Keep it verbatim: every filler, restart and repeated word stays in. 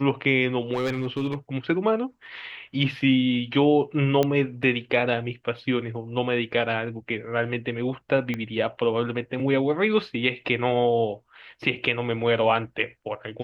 los que nos mueven a nosotros como ser humanos. Y si yo no me dedicara a mis pasiones o no me dedicara a algo que realmente me gusta, viviría probablemente muy aburrido si es que no, si es que no me muero antes por algún